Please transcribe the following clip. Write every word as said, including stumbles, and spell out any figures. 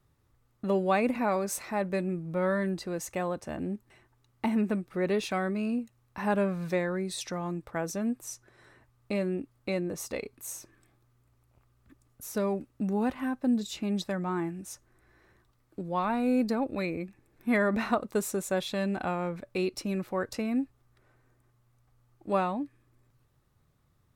The White House had been burned to a skeleton, and the British Army had a very strong presence in in the States. So what happened to change their minds? Why don't we hear about the secession of eighteen fourteen? Well,